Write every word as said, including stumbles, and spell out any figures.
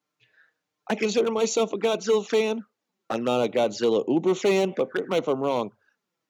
I consider myself a Godzilla fan. I'm not a Godzilla Uber fan, but correct me if I'm wrong.